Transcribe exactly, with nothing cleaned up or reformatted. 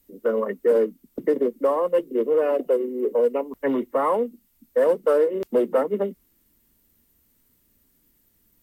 ra ngoài chơi. Cái việc đó nó diễn ra từ hồi năm hai nghìn mười sáu kéo tới mười tám tháng